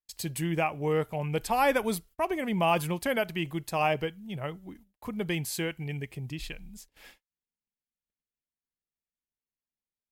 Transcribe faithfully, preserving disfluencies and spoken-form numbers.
to do that work on the tyre that was probably going to be marginal. Turned out to be a good tyre, but, you know, we couldn't have been certain in the conditions.